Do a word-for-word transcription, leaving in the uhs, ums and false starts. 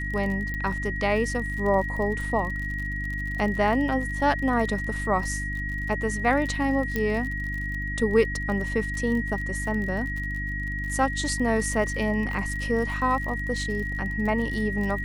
wind after days of raw cold fog. And then on the third night of the frost, at this very time of year, to wit on the fifteenth of December, such a snow set in as killed half of the sheep and many even of